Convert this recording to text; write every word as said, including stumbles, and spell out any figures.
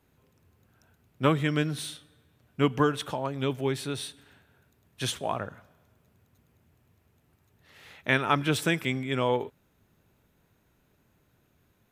No humans, no birds calling, no voices, just water. And I'm just thinking, you know,